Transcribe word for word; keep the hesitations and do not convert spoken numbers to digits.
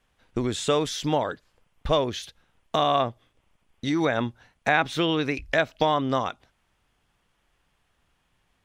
who is so smart, post, uh, U M, absolutely the F-bomb not.